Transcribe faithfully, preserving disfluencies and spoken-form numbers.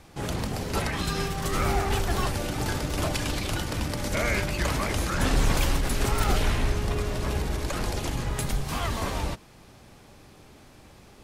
Thank you, my friend.